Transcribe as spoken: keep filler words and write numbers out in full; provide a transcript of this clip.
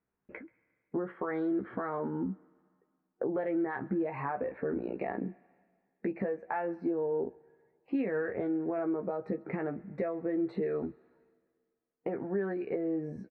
refrain from letting that be a habit for me again. Because as you'll hear in what I'm about to kind of delve into, it really is